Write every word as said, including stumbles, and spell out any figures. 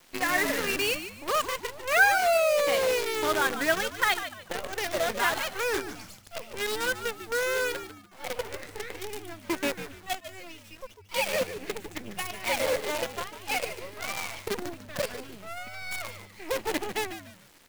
Sorry, sweetie. Hold on really tight. Look at it. We love the food.